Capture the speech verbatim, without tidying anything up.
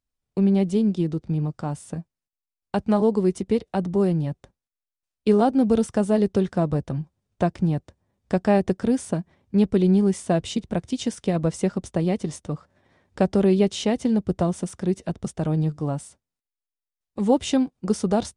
У меня деньги идут мимо кассы. От налоговой теперь отбоя нет. И ладно бы рассказали только об этом. Так нет. Какая-то крыса не поленилась сообщить практически обо всех обстоятельствах, которые я тщательно пытался скрыть от посторонних глаз. В общем, государство